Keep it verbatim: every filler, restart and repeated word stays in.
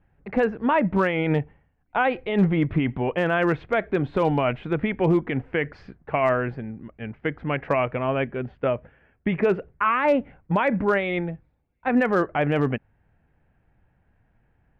because my brain, I envy people, and I respect them so much, the people who can fix cars and and fix my truck and all that good stuff, because I, my brain, I've never, I've never been